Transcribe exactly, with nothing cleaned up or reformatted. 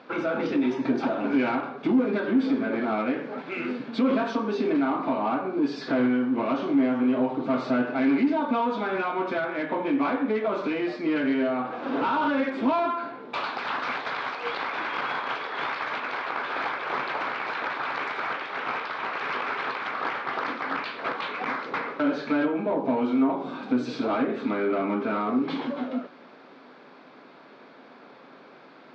Ich sage nicht den nächsten Künstler. Ja, du interviewst ihn ja, den Arek. So, ich habe schon ein bisschen den Namen verraten. Ist keine Überraschung mehr, wenn ihr aufgefasst seid. Ein Riesenapplaus, meine Damen und Herren. Er kommt den weiten Weg aus Dresden hierher. Arek Frock! Als kleine Umbaupause noch. Das ist live, meine Damen und Herren.